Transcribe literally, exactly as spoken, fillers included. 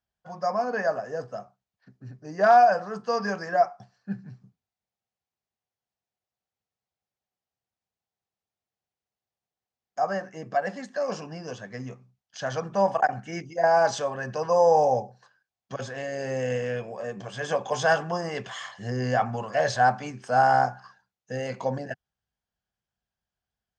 puta madre y ala, ya está. Y ya el resto Dios dirá. A ver, eh, parece Estados Unidos aquello. O sea, son todo franquicias, sobre todo, pues, eh, gu- eh, pues eso, cosas muy... pah, eh, hamburguesa, pizza, eh, comida.